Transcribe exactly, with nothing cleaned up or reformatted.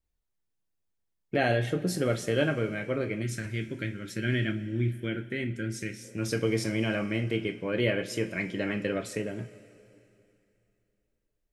Claro, yo puse el Barcelona porque me acuerdo que en esas épocas el Barcelona era muy fuerte, entonces no sé por qué se me vino a la mente que podría haber sido tranquilamente el Barcelona.